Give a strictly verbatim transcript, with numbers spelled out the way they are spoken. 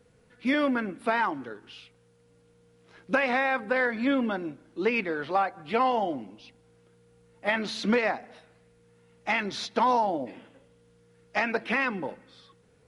human founders. They have their human leaders like Jones and Smith and Stone and the Campbells.